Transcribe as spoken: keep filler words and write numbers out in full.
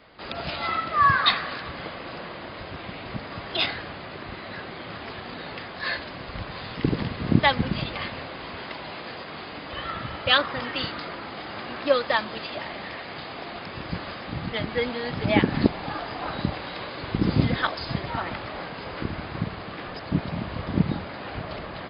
站不起来，标成地又站不起来了。人生就是这样，时好时坏。